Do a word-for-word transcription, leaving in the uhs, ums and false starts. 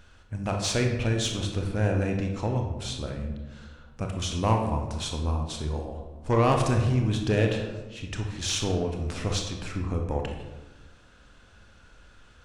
In that same place was the fair Lady Collong slain, that was love unto Sir Lanceor. For after he was dead, she took his sword and thrust it through her body.